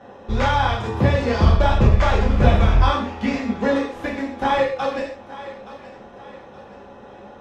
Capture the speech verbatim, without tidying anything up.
Live to tell you about the fight because I'm getting really sick and tired of it.